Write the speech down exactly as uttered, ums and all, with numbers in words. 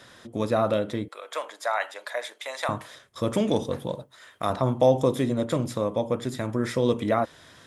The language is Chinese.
国家的这个政治家已经开始偏向和中国合作了啊，他们包括最近的政策，包括之前不是收了比亚